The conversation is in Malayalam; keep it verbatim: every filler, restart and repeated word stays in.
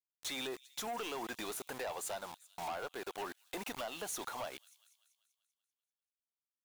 കൊച്ചിയിലെ ചൂടുള്ള ഒരു ദിവസത്തിന്റെ അവസാനം മഴ പെയ്തപ്പോൾ എനിക്ക് നല്ല സുഖമായി.